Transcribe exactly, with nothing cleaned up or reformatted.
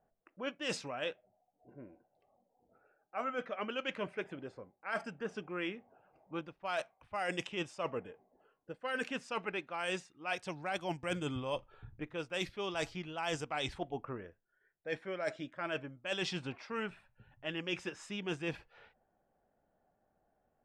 with this, right? Hmm. I'm a, bit, I'm a little bit conflicted with this one. I have to disagree with the fi Firing the Kids subreddit. The Firing the Kids subreddit guys like to rag on Brendan a lot because they feel like he lies about his football career. They feel like he kind of embellishes the truth and it makes it seem as if